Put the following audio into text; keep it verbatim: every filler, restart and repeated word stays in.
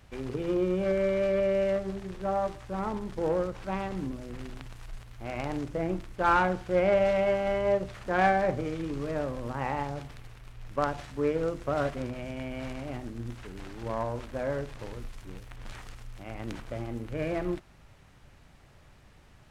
He is of some poor family, and thinks our sister he will have, but we'll put into all their courtship and send him